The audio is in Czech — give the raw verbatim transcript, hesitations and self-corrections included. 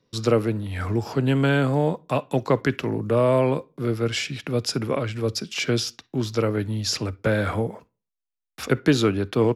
uzdravení hluchoněmého a o kapitolu dál ve verších dvacet dva až dvacet šest uzdravení slepého. V epizodě tohoto